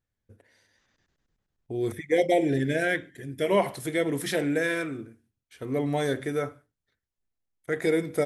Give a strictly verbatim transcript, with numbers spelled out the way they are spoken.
وفي جبل هناك، انت رحت في جبل وفي شلال، شلال ميه كده، فاكر انت؟